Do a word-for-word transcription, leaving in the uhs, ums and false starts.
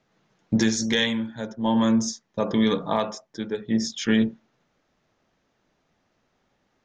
This game had moments that will add to the history.